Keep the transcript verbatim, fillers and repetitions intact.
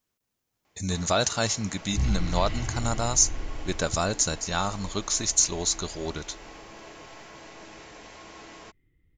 In den waldreichen Gebieten im Norden Kanadas wird der Wald seit Jahren rücksichtslos gerodet.